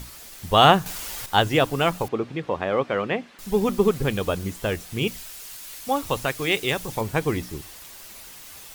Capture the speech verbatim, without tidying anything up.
বাহ! আজি আপোনাৰ সকলোখিনি সহায়ৰ কাৰণে বহুত বহুত ধন্যবাদ, মিষ্টাৰ স্মিথ। মই সঁচাকৈয়ে এয়া প্ৰশংসা কৰিছোঁ।